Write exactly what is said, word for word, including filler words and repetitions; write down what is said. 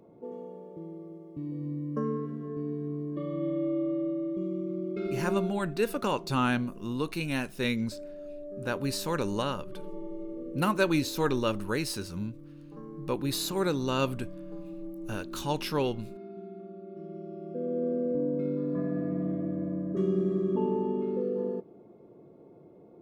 We have a more difficult time looking at things that we sort of loved. Not that we sort of loved racism, but we sort of loved uh, cultural